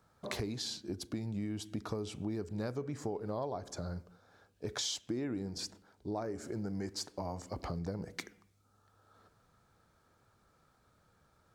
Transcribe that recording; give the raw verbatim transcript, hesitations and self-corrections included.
case, it's being used because we have never before in our lifetime experienced life in the midst of a pandemic.